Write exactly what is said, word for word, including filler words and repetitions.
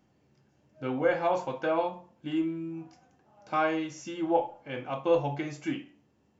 The Warehouse Hotel Lim Tai See Walk and Upper Hokkien Street